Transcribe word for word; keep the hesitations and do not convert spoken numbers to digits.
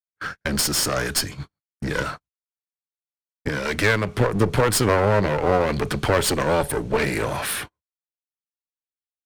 and society. Yeah. Yeah, again, the, par- the parts that are on are on, but the parts that are off are way off.